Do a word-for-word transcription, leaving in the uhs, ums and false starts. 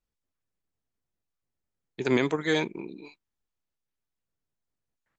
Y también porque